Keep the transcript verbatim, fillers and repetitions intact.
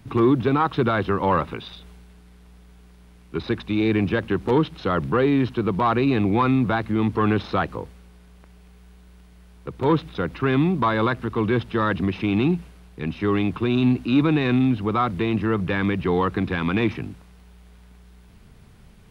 includes an oxidizer orifice. The sixty-eight injector posts are brazed to the body in one vacuum furnace cycle. The posts are trimmed by electrical discharge machining, ensuring clean, even ends without danger of damage or contamination.